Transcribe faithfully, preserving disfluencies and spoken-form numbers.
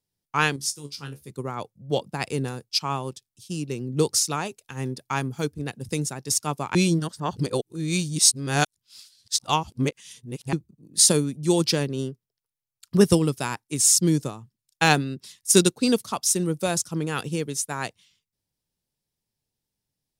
I'm still trying to figure out what that inner child healing looks like. And I'm hoping that the things I discover, so your journey with all of that is smoother. Um, so the Queen of Cups in reverse coming out here is that